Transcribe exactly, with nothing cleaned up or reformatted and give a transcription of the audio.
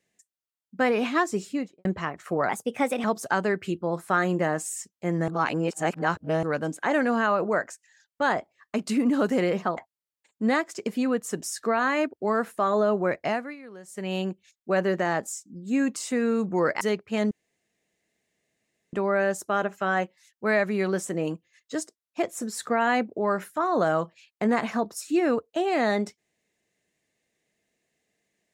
But it has a huge impact for us because it helps other people find us in the algorithms. I don't know how it works, but I do know that it helps. Next, if you would subscribe or follow wherever you're listening, whether that's YouTube or Pandora, Spotify, wherever you're listening, just hit subscribe or follow, and that helps you. And